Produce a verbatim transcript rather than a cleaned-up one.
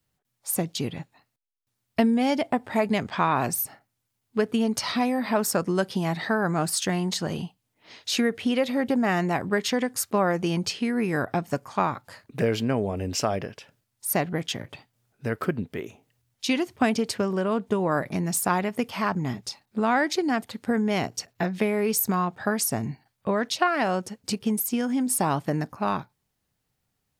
said Judith. Amid a pregnant pause, with the entire household looking at her most strangely, she repeated her demand that Richard explore the interior of the clock. There's no one inside it, said Richard. There couldn't be. Judith pointed to a little door in the side of the cabinet, large enough to permit a very small person or child to conceal himself in the clock.